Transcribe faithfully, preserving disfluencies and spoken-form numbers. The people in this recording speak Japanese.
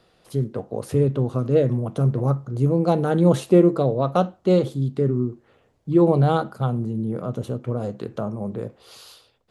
きちんとこう正統派でもうちゃんとわ自分が何をしてるかを分かって弾いてるような感じに私は捉えてたので、